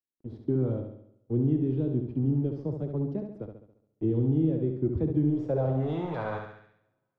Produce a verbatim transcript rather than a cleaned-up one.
puisque euh, on y est déjà depuis mille neuf cent cinquante-quatre, et on y est avec euh, près de deux mille salariés, euh,